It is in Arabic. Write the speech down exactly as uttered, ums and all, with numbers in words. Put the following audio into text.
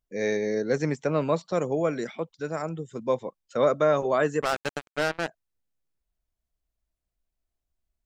آه لازم يستنى الماستر هو اللي يحط داتا عنده في البفر، سواء بقى هو عايز يبعت داتا